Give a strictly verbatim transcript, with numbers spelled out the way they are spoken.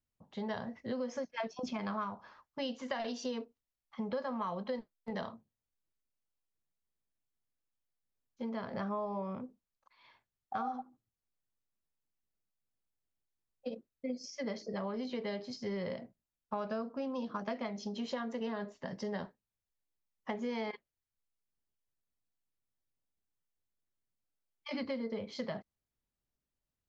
真的，如果涉及到金钱的话，会制造一些很多的矛盾的，真的。然后，啊，对，对是的，是的，我就觉得就是好的闺蜜、好的感情就像这个样子的，真的。反正，对对对对对，是的，